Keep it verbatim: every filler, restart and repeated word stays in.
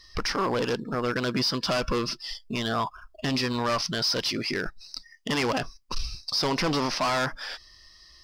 petrolated, or they're going to be some type of, you know, engine roughness that you hear. Anyway, so in terms of a fire,